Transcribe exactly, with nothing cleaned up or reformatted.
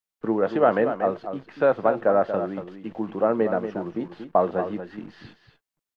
Progressivament, els hikses van quedar seduïts i culturalment absorbits pels egipcis.